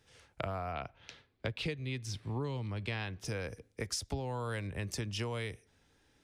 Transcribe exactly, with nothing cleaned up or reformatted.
Uh, a kid needs room again to explore and, and to enjoy